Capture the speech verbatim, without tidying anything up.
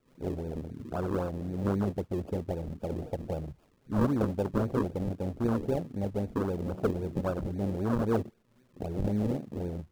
eh, algo muy, muy perjudicial para, para el sertón. Y la importancia de tener conciencia, no tan solo de nosotros de parar el mundo de una vez al año, eh,